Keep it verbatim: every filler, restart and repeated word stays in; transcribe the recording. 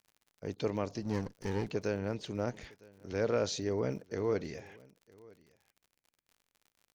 Aitor Martinen erailketaren erantzunak leherrarazi zuen egoera.